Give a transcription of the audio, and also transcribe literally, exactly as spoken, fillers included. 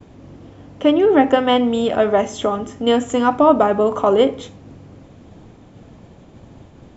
can you recommend me a restaurant near Singapore Bible College